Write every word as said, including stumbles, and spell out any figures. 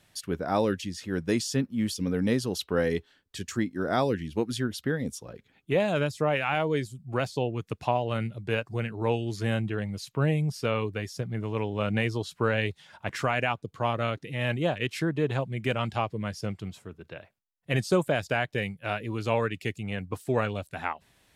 with allergies here, they sent you some of their nasal spray to treat your allergies. What was your experience like? Yeah, that's right. I always wrestle with the pollen a bit when it rolls in during the spring. So they sent me the little uh, nasal spray. I tried out the product, and yeah, it sure did help me get on top of my symptoms for the day. And it's so fast acting, uh, it was already kicking in before I left the house.